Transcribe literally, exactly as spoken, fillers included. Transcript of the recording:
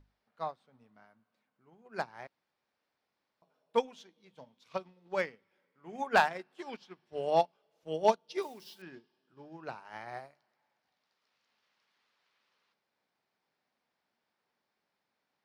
告诉你们，如来都是一种称谓，如来就是佛，佛就是如来。